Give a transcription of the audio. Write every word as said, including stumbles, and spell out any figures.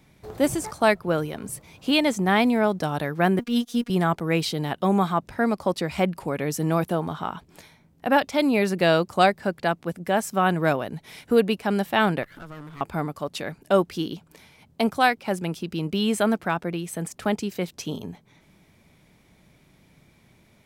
This is Clark Williams. He and his nine-year-old daughter run the beekeeping operation at Omaha Permaculture headquarters in North Omaha. About ten years ago, Clark hooked up with Gus Von Rowan, who would become the founder of Omaha Permaculture, O P. And Clark has been keeping bees on the property since twenty fifteen.